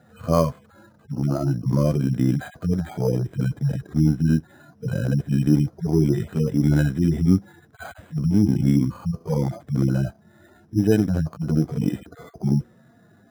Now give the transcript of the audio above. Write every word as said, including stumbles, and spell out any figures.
خاص مع الإدمار الذي يحتاج حوالي ثلاثمائة منزل نتيجة قوة إعفاء منازلهم حسب خطة محتملة. بجانب هذا قدمت رئيس الحكومة